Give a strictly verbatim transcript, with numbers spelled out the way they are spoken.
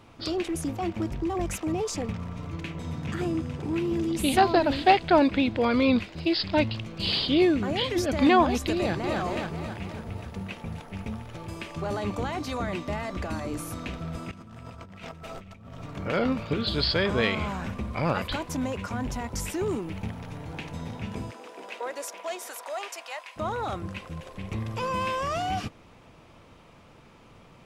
dangerous event with no explanation. I'm really He sorry. has that effect on people. I mean, he's like huge. I understand you have no most idea. Of it now. Yeah. Well, I'm glad you aren't bad guys. Well, who's to say they aren't? I've got to make contact soon, or this place is going to get bombed.